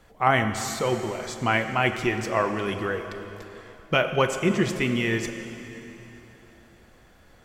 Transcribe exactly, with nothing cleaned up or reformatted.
I am so blessed. My my kids are really great. But what's interesting is